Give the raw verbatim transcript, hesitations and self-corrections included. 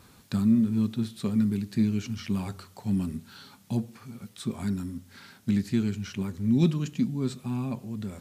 dann wird es zu einem militärischen Schlag kommen. Ob zu einem militärischen Schlag nur durch die U S A oder